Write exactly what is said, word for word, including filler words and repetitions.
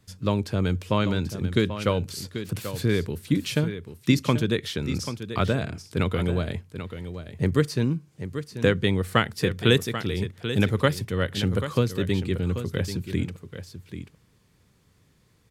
long-term employment long-term and good employment jobs and good for the foreseeable future, future, these contradictions, these contradictions are there. They're not going away. They're not going away. In Britain, in Britain, they're being refracted, they're being politically, refracted politically in a progressive direction, a progressive because direction they've been given a progressive lead.